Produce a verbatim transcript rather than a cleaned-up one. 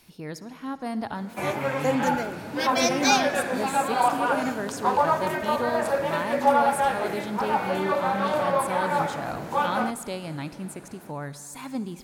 Here's what happened on February eighth. The sixtieth anniversary of the Beatles' live U S television debut on The Ed Sullivan Show. On this day in nineteen sixty-four, seventy-three